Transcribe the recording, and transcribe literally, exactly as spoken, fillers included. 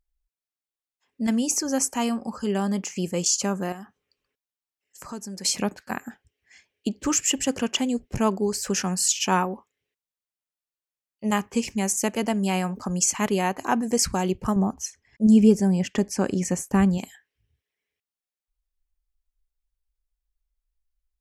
Na miejscu zastają uchylone drzwi wejściowe. Wchodzą do środka i tuż przy przekroczeniu progu słyszą strzał. Natychmiast zawiadamiają komisariat, aby wysłali pomoc. Nie wiedzą jeszcze, co ich zastanie.